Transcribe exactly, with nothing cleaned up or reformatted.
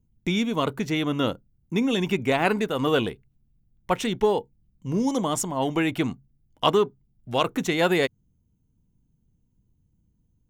T. V work ചെയ്യുമെന്ന് നിങ്ങൾ എനിക്ക് ഗ്യാരന്റി തന്നതല്ലേ, പക്ഷെ ഇപ്പോ മൂന്ന് മാസം ആവുമ്പഴേക്കും അത് വർക്ക് ചെയ്യാതെയായി.